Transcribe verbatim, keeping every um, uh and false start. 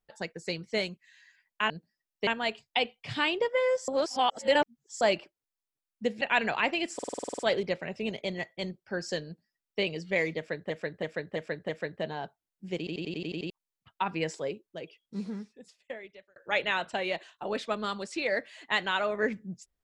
it's like the same thing. And I'm like, I kind of is a little, it's like, the, I don't know. I think it's slightly different. I think an in, in-person thing is very different, different, different, different, different than a video. Obviously, like, mm-hmm. It's very different. Right now, I'll tell you, I wish my mom was here and not over